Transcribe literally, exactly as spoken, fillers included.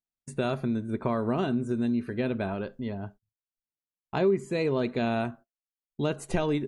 stuff and the, the car runs and then you forget about it. Yeah. I always say, like, uh, let's tell e-